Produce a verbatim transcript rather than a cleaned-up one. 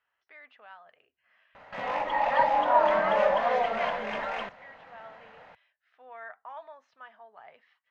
spirituality. Spirituality for almost my whole life.